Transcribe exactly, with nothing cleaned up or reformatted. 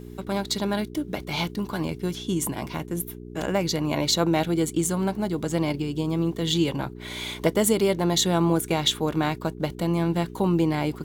anyagcsere, mert hogy többet tehetünk anélkül, hogy híznánk. Hát ez a legzseniálisabb, mert hogy az izomnak nagyobb az energiaigénye, mint a zsírnak. Tehát ezért érdemes olyan mozgásformákat betenni, amivel kombináljuk a